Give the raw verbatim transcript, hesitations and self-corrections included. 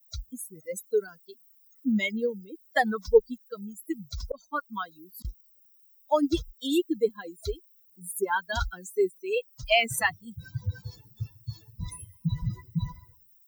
इस रेस्तोरां के मेन्यू में तनव्वो की कमी से बहुत मायूस हूँ और ये एक दिहाई से ज्यादा अरसे से ऐसा ही है।